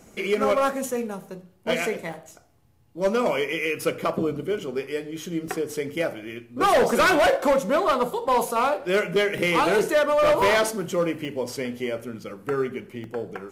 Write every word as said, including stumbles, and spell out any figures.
You know no, I'm not going to say nothing. Let's say cats. Well, no, it, it's a couple individual, and you shouldn't even say it's Saint Catherine. It, no, because I like Coach Miller on the football side. They're, they're, hey, I understand Miller the vast majority of people at Saint Catherine's are very good people. They're